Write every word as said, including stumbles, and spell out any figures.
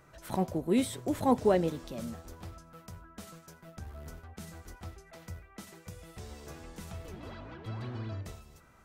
franco-russe ou franco-américaine.